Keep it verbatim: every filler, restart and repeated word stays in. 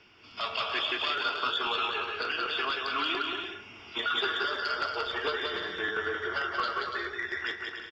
a participar en la próxima manifestación, si no hay lunes, y si se trata la posibilidad de, de, de, de, de, de, de, de, de, de, de, de